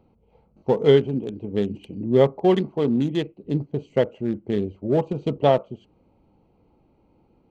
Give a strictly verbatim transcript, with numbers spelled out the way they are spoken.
for urgent intervention. We are calling for immediate infrastructure repairs, water supply to